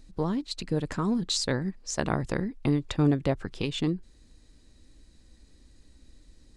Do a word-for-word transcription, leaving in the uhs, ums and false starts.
"Obliged to go to college, sir," said Arthur, in a tone of deprecation.